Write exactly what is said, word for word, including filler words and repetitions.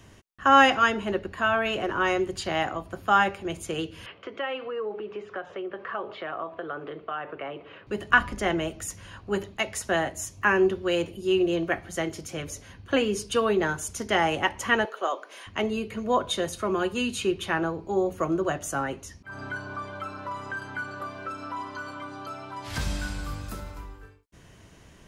Hi, I'm Henna Bukhari and I am the chair of the Fire Committee. Today we will be discussing the culture of the London Fire Brigade with academics, with experts and with union representatives. Please join us today at ten o'clock and you can watch us from our YouTube channel or from the website.